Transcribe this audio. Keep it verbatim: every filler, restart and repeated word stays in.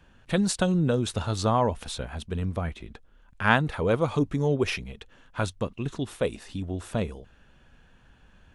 Kenstone knows the Hussar officer has been invited, and, however hoping or wishing it, has but little faith he will fail.